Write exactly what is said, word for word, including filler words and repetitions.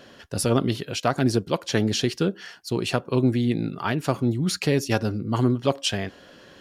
Das erinnert mich stark an diese Blockchain-Geschichte. So, ich habe irgendwie einen einfachen Use Case, ja, dann machen wir mit Blockchain.